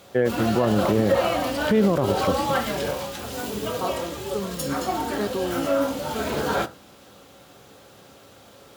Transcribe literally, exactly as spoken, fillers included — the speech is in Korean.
공부하는 게 스페인어라고 들었어. 맞아. 좀 그래도